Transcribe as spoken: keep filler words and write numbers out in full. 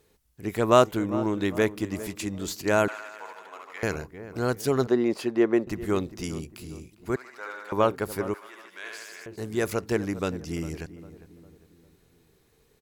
ricavato in uno dei vecchi edifici industriali nella zona degli insediamenti più antichi, quelli della cavalca ferrovia di Mestre e via Fratelli Bandiera.